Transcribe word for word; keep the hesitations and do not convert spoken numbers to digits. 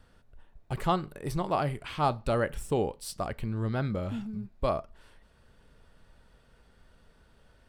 I can't, it's not that I had direct thoughts that I can remember, mm-hmm. but